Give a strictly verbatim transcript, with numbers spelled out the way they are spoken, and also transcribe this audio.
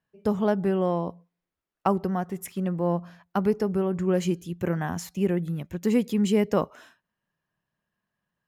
tohle bylo automatický, nebo aby to bylo důležitý pro nás v té rodině. Protože tím, že je to